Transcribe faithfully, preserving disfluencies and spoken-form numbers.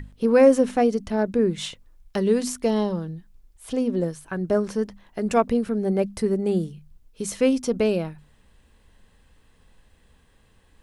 He wears a faded tarbouche, a loose gown, sleeveless and belted and dropping from the neck to the knee. His feet are bare.